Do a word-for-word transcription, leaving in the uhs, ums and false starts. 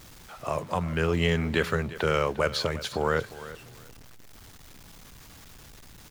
a, a million different uh, websites for it.